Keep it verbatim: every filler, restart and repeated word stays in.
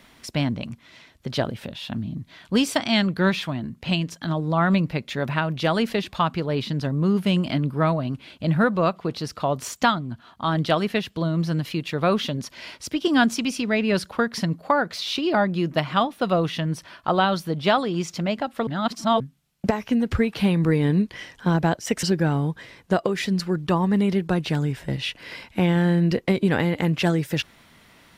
expanding the jellyfish. I mean, Lisa Ann Gershwin paints an alarming picture of how jellyfish populations are moving and growing in her book, which is called Stung, on jellyfish blooms and the future of oceans. Speaking on C B C Radio's Quirks and Quarks, she argued the health of oceans allows the jellies to make up for... Back in the Precambrian, uh, about six years ago, the oceans were dominated by jellyfish, and, you know, and, and jellyfish...